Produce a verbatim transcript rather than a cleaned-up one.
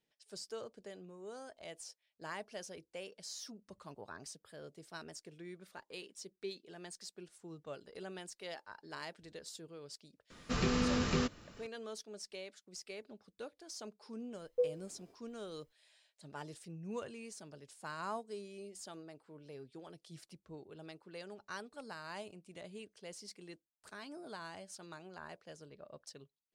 Forstået på den måde, at legepladser i dag er super konkurrencepræget. Det er fra, at man skal løbe fra A til B, eller man skal spille fodbold, eller man skal lege på det der sørøverskib. Så på en eller anden måde skulle, man skabe, skulle vi skabe nogle produkter, som kunne noget andet, som kunne noget, som var lidt finurlige, som var lidt farverige, som man kunne lave jorden og giftig på, eller man kunne lave nogle andre lege, end de der helt klassiske, lidt drengede lege, som mange legepladser ligger op til.